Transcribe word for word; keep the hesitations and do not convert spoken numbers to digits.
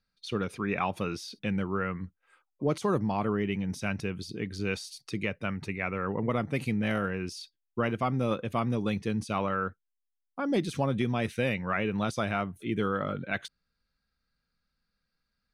sort of three alphas in the room. What sort of moderating incentives exist to get them together? And what I'm thinking there is, right, if I'm the if I'm the LinkedIn seller, I may just want to do my thing, right? Unless I have either an X